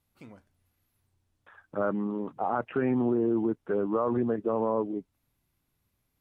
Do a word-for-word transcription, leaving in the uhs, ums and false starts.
working with? Um, I train with, with uh, Rory McDonald, with